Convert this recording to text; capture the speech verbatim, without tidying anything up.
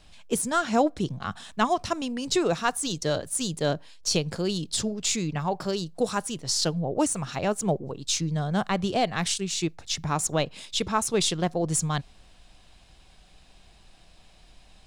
It's not helping 啊。然后他明明就有他自己的自己的钱可以出去，然后可以过他自己的生活，为什么还要这么委屈呢？那 at the end, actually, she she passed away. She passed away. She left all this money.